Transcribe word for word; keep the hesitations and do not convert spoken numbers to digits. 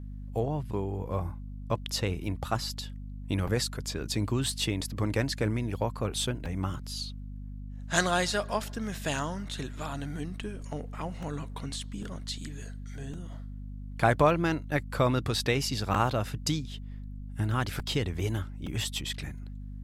overvåge og optage en præst i Nordvestkvarteret til en gudstjeneste på en ganske almindelig rockhold søndag i marts. Han rejser ofte med færgen til Warnemünde og afholder konspirative møder. Kai Bollmann er kommet på Stasis radar, fordi han har de forkerte venner i Østtyskland.